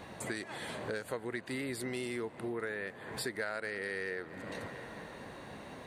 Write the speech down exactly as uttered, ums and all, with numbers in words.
Eh, favoritismi oppure segare